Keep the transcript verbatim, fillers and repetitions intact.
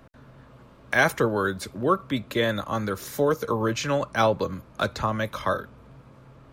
Afterwards, work began on their fourth original album, "Atomic Heart".